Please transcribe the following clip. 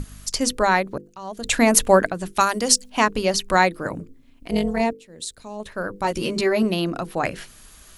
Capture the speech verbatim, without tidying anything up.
his bride with all the transport of the fondest, happiest bridegroom, and in raptures called her by the endearing name of wife.